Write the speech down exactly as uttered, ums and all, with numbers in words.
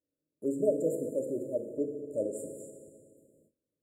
is not just because we've had good policies.